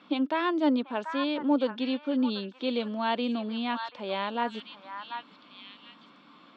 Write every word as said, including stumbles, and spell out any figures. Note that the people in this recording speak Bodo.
हेंथा हान्जानि फारसे मददगिरिफोरनि गेलेमुआरि नङि आखुथाया लाजिथाव।